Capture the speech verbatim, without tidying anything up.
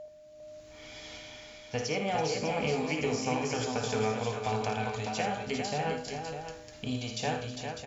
Затем я уснул и увидел солнце, что все вокруг полтора кричат, летят и летят.